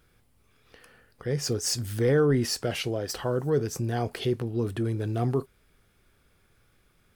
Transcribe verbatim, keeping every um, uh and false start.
Okay, so it's very specialized hardware that's now capable of doing the number